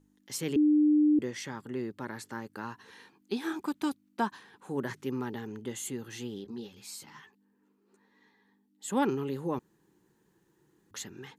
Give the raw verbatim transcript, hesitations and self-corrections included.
selitti de Charlie parasta aikaa. Ihanko totta, huudahti Madame de Surgy mielissään. Swan oli huomauksemme.